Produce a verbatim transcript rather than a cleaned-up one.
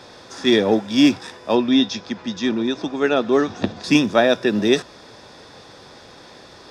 se ao Gui, ao Luigi que pediram isso, o governador, sim, vai atender.